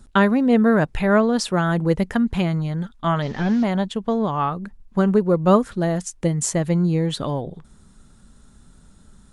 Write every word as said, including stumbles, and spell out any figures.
I remember a perilous ride with a companion on an unmanageable log when we were both less than seven years old.